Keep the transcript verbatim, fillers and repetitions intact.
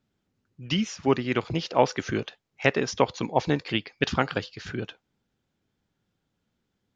Dies wurde jedoch nicht ausgeführt, hätte es doch zum offenen Krieg mit Frankreich geführt.